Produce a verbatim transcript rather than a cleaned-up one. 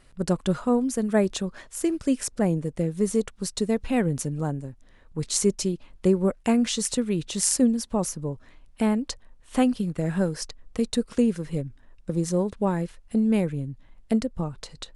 But Doctor Holmes and Rachel simply explained that their visit was to their parents in London, which city they were anxious to reach as soon as possible, and, thanking their host, they took leave of him, of his old wife and Marian, and departed.